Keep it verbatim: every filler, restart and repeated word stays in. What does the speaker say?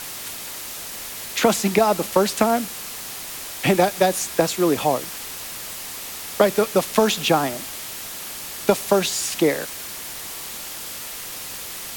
Trusting God the first time, hey, that, that's, that's really hard, right? The, the first giant, the first scare.